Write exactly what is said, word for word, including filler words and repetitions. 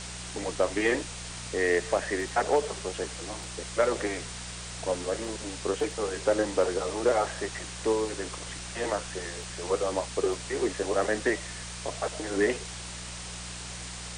como también eh, facilitar otros proyectos, ¿no? Es claro que cuando hay un proyecto de tal envergadura hace que todo el ecosistema se, se vuelva más productivo y seguramente a partir de